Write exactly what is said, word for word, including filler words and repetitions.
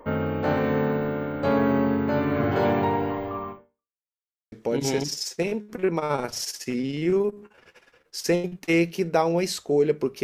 Pode uhum. ser sempre macio, sem ter que dar uma escolha, porque